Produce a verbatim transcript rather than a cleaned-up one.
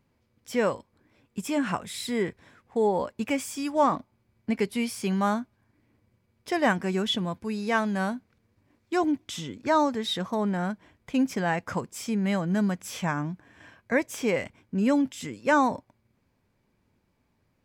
就一件好事或一个希望那个句型吗？这两个有什么不一样呢？用只要的时候呢，听起来口气没有那么强，而且你用只要